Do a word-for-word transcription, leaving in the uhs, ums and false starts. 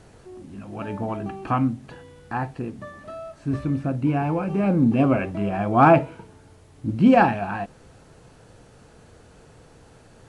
you know, what they call it, pumped active systems are D I Y. They are never D I Y. D I Y